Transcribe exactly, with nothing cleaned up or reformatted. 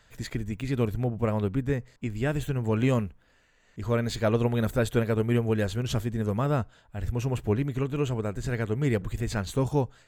της κριτικής για το ρυθμό που πραγματοποιείται η διάθεση των εμβολίων. Η χώρα είναι σε καλό δρόμο για να φτάσει το ένα εκατομμύριο εμβολιασμένους αυτή την εβδομάδα, αριθμός όμως πολύ μικρότερος από τα τέσσερα εκατομμύρια που έχει θέσει σαν στόχο